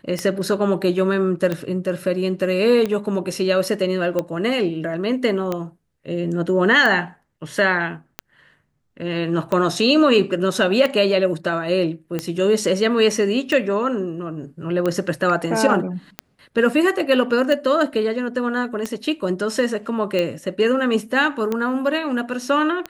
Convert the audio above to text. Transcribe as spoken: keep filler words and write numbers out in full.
eh, se puso como que yo me inter- interferí entre ellos, como que si ya hubiese tenido algo con él. Realmente no, eh, no tuvo nada. O sea, eh, nos conocimos y no sabía que a ella le gustaba a él. Pues si yo hubiese, ella me hubiese dicho, yo no, no le hubiese prestado atención. Claro. Pero fíjate que lo peor de todo es que ya yo no tengo nada con ese chico. Entonces es como que se pierde una amistad por un hombre, una persona